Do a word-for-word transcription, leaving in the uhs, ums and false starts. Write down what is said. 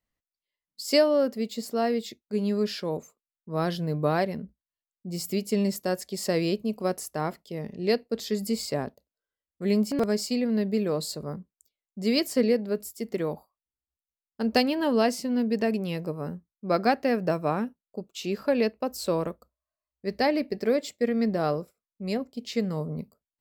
Всеволод Вячеславич Гневышов, важный барин, действительный статский советник в отставке, лет под шестьдесят. Валентина Васильевна Белесова, девица лет двадцати трёх. Антонина Власьевна Бедогнегова, богатая вдова, купчиха лет под сорок. Виталий Петрович Пирамидалов, мелкий чиновник.